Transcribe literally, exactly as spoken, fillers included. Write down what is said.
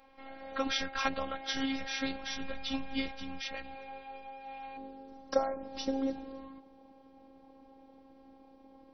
更是看到了职业摄影师的敬业精神。敢拼命。